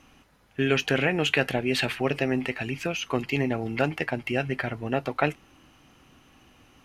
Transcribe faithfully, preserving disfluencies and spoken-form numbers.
Los terrenos que atraviesa fuertemente calizos contienen abundante cantidad de carbonato cálcico.